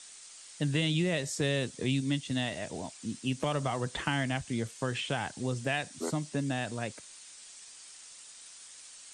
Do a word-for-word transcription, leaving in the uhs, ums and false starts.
And then you had said, or you mentioned that well, you thought about retiring after your first shot. Was that right. something that like